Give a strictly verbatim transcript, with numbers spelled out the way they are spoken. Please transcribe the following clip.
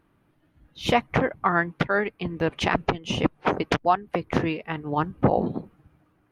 Scheckter earned third in the championship with one victory and one pole.